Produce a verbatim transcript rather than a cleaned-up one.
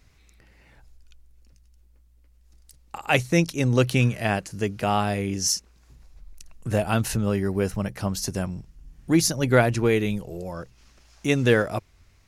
I think in looking at the guys that I'm familiar with when it comes to them recently graduating or in their